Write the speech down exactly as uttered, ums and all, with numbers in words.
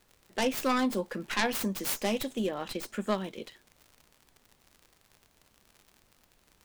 Baselines or comparison to state-of-the-art is provided.